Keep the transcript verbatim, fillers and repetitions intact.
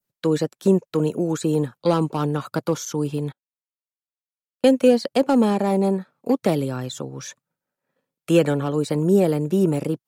tuiset kinttuni uusiin lampaannahkatossuihin. Kenties epämääräinen uteliaisuus, tiedonhaluisen mielen viime